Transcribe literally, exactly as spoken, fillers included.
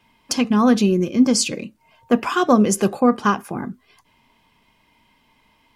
technology in the industry. The problem is the core platform.